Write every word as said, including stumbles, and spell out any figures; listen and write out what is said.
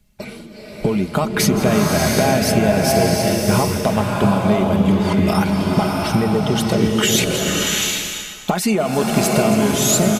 Oli kaksi päivää pääsiäiseen ja happamattoman leivän juhlaan. Magnus neljätoista yksi. Asiaa mutkistaa myös se,